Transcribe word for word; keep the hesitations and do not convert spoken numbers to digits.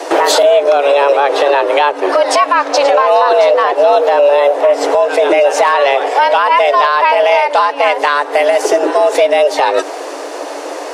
Sigur, am vaccinat, gata. Cu ce vaccin v-ați vaccinat? Nu dăm confidențiale. Toate datele, toate datele sunt confidențiale.